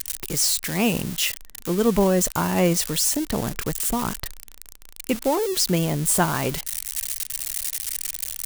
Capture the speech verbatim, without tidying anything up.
is strange." The little boy's eyes were scintillant with thought. "It warms me inside."